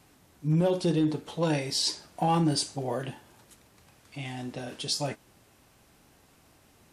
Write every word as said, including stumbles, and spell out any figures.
melted into place on this board, and uh, just like